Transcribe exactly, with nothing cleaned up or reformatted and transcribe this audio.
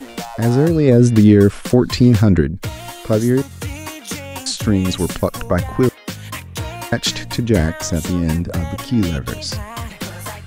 As early as the year fourteen hundred, clavier strings were plucked by quill, attached to jacks at the end of the key levers.